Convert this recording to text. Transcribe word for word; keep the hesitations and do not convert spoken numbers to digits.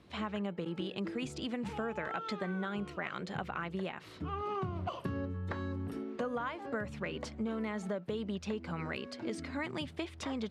Having a baby increased even further up to the ninth round of I V F. The live birth rate, known as the baby take-home rate, is currently fifteen to